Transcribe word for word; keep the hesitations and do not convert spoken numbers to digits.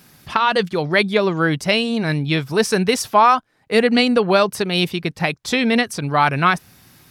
part of your regular routine and you've listened this far, it'd mean the world to me if you could take two minutes and write a nice